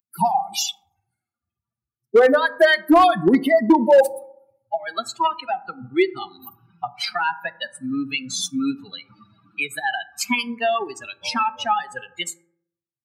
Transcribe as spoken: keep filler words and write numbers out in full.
Cause we're not that good. We can't do both. All right, let's talk about the rhythm of traffic that's moving smoothly. Is that a tango? Is it a cha-cha? Is it a disco?